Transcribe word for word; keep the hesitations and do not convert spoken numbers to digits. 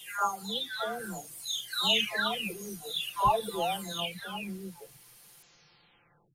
Não tem briga. Adriana não tem amiga.